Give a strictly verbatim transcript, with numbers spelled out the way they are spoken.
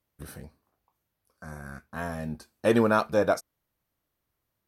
everything. Uh, and anyone out there that's